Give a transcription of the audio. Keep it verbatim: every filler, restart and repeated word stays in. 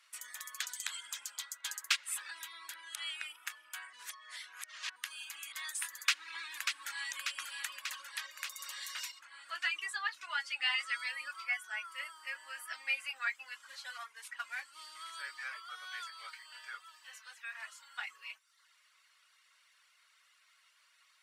Well, thank you so much for watching, guys. I really hope you guys liked it. It was amazing working with Kushal on this cover. Same, yeah, it was amazing working with you. This was rehearsed, by the way.